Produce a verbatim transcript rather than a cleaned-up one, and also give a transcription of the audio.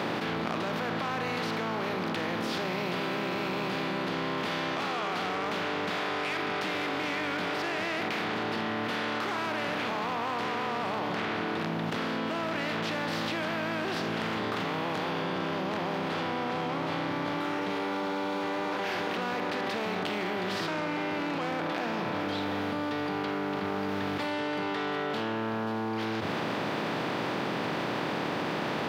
While everybody's going dancing. Oh, empty music, crowded hall, loaded gestures, call. I'd like to take you somewhere else.